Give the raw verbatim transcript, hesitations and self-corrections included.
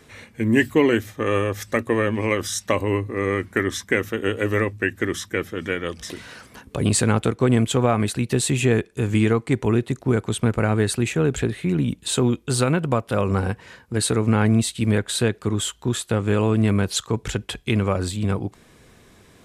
Nikoliv v takovémhle vztahu k ruské Evropy, k Ruské federaci. Paní senátorko Němcová, myslíte si, že výroky politiků, jako jsme právě slyšeli před chvílí, jsou zanedbatelné ve srovnání s tím, jak se k Rusku stavělo Německo před invazí na Ukrajinu?